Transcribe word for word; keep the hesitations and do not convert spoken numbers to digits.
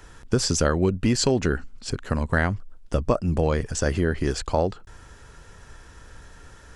"This is our would-be soldier," said Colonel Graham. "The Button Boy, as I hear he is called."